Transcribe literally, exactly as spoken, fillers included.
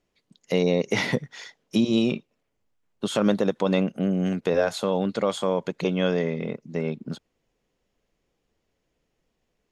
eh, y usualmente le ponen un pedazo, un trozo pequeño de, de